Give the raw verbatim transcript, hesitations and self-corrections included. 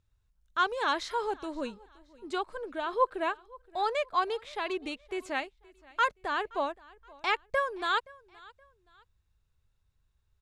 আমি আশাহত হই যখন গ্রাহকরা অনেক অনেক শাড়ি দেখতে চায় আর তারপর একটাও না